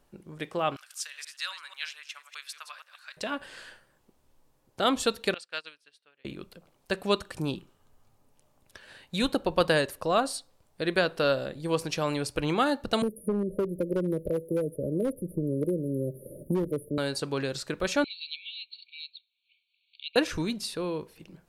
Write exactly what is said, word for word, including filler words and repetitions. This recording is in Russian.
в рекламных целях сделано, нежели чем в повествовательных. Хотя там все-таки рассказывается история Юты. Так вот, к ней. Юта попадает в класс, ребята его сначала не воспринимают, потому что не ходит огромное происшествие, но в течение времени Юта становится более раскрепощенной. Дальше увидите все в фильме.